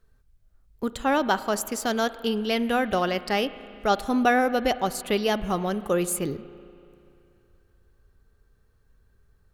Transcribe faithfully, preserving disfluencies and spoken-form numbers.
ওঠৰ বাষষ্ঠি চনত ইংলেণ্ডৰ দল এটাই প্ৰথমবাৰৰ বাবে অষ্ট্ৰেলিয়া ভ্ৰমণ কৰিছিল।